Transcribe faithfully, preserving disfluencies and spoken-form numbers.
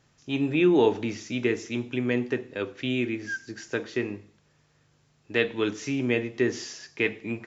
In view of this, it has implemented a fee restriction that will see Mediatus get